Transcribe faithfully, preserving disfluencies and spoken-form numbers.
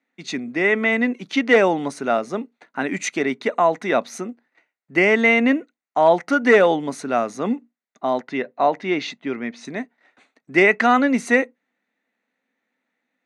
için D M'nin iki D olması lazım. Hani üç kere iki altı yapsın. D L'nin altı D olması lazım. altıya, altıya eşitliyorum hepsini. D K'nın ise